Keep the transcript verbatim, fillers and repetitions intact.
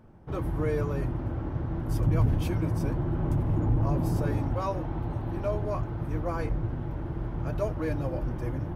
I've really took the opportunity of saying, well, you know what, you're right, I don't really know what I'm doing.